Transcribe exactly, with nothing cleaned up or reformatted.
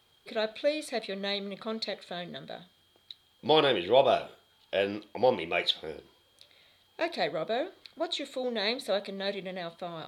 Could I please have your name and contact phone number? My name is Robbo, and I'm on my mate's phone. OK, Robbo. What's your full name so I can note it in our file?